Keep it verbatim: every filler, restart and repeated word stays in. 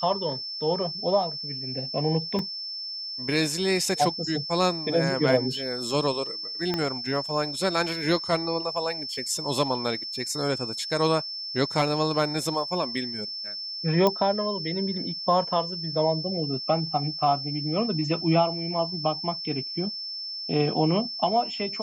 Pardon. Doğru. O da Avrupa Birliği'nde. Ben unuttum. Brezilya ise çok büyük Haklısın. falan, e, Brezilya olmuş. bence zor olur. Bilmiyorum, Rio falan güzel ancak Rio Karnavalı'na falan gideceksin. O zamanlar gideceksin, öyle tadı çıkar. O da Rio Karnavalı ben ne zaman falan bilmiyorum yani. Rio Karnavalı benim bildiğim ilkbahar tarzı bir zamanda mı oluyor? Ben de tam tarihini bilmiyorum da bize uyar mı uymaz mı bakmak gerekiyor. Ee, onu. Ama şey çok